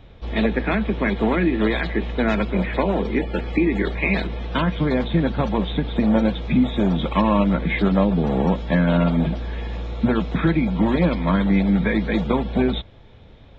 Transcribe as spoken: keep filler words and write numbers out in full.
And as a consequence, when one of these reactors spin out of control, it's the seat of your pants. Actually, I've seen a couple of sixty minutes pieces on Chernobyl, and they're pretty grim. I mean, they, they built this